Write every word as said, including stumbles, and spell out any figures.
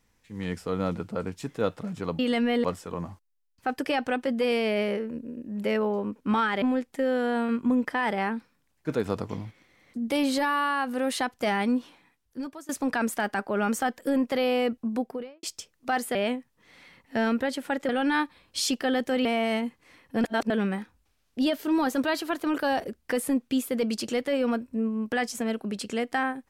Și mie extraordinar de tare. Ce te atrage la mele? Barcelona? Faptul că e aproape de, de o mare, mult uh, mâncarea. Cât ai stat acolo? Deja vreo șapte ani. Nu pot să spun că am stat acolo. Am stat între București, Barcelona. Uh, îmi place foarte Barcelona și călătorile în toată lumea. E frumos. Îmi place foarte mult că, că sunt piste de bicicletă. Eu mă, îmi place să merg cu bicicleta.